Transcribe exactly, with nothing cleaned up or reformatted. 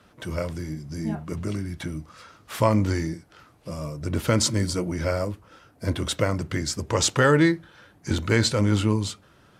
to have the, the yeah. ability to fund the, uh, the defense needs that we have and to expand the peace. The prosperity is based on Israel's